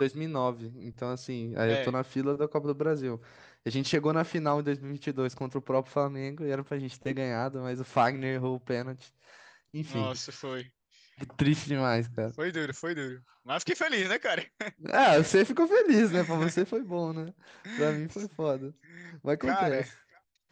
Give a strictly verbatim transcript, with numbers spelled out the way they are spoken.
dois mil e nove. Então, assim, aí eu tô É, na fila da Copa do Brasil. A gente chegou na final em dois mil e vinte e dois contra o próprio Flamengo e era pra gente ter ganhado, mas o Fagner errou o pênalti. Enfim, nossa, foi. que triste demais, cara. Foi duro, foi duro. Mas fiquei feliz, né, cara? Ah, você ficou feliz, né? Pra você foi bom, né? Pra mim foi foda. Mas Cara, acontece.